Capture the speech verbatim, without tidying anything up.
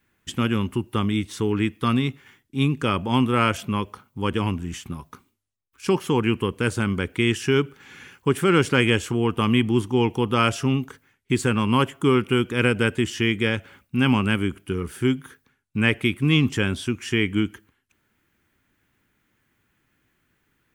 és nagyon tudtam így szólítani, inkább Andrásnak vagy Andrisnak. Sokszor jutott eszembe később, hogy fölösleges volt a mi buzgolkodásunk, hiszen a nagyköltők eredetisége nem a nevüktől függ, nekik nincsen szükségük